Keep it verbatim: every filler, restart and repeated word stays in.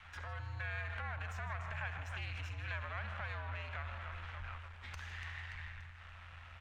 on ka needsamad tähed, mis teil siin üleval alfa joomeega.